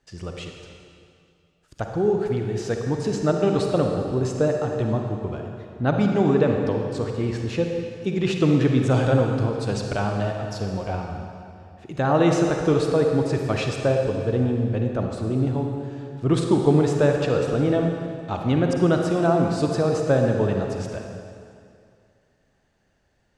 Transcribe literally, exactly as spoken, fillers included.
si zlepšit. V takovou chvíli se k moci snadno dostanou populisté a demagogové. Nabídnou lidem to, co chtějí slyšet, i když to může být za hranou toho, co je správné a co je morální. V Itálii se takto dostali k moci fašisté pod vedením Benita Mussoliniho, v Rusku komunisté v čele s Leninem a v Německu nacionální socialisté neboli nacisté.